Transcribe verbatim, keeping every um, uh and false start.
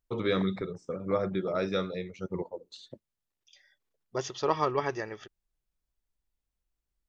برضه بيعمل كده الصراحة، الواحد بيبقى عايز يعمل أي مشاكل وخلاص. بس بصراحة الواحد يعني